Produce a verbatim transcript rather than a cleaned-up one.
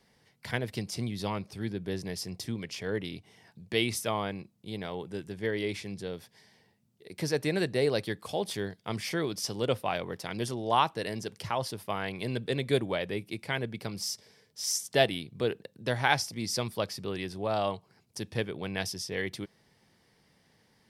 kind of continues on through the business into maturity based on, you know, the, the variations of, because at the end of the day, like your culture, I'm sure it would solidify over time. There's a lot that ends up calcifying in the in a good way. They, it kind of becomes steady, but there has to be some flexibility as well to pivot when necessary to